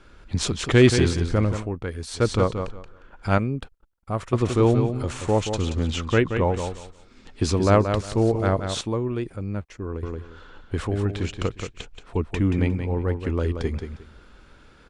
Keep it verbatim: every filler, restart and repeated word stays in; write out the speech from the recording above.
In such cases, you can afford to set up, and, after the film, a frost has been scraped off, is allowed to thaw out slowly and naturally before it is touched for tuning or regulating.